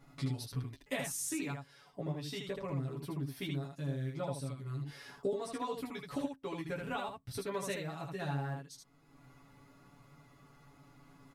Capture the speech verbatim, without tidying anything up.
gloss punkt se om man vill kika på de här otroligt fina eh, glasögonen. Och om man ska vara otroligt kort och lite rapp så kan man säga att det är